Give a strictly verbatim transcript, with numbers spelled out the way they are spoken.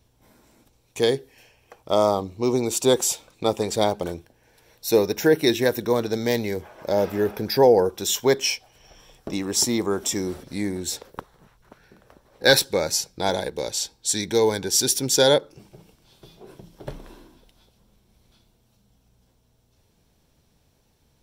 Okay, um, moving the sticks, nothing's happening. So the trick is you have to go into the menu of your controller to switch the receiver to use S bus, not I bus. So you go into System Setup,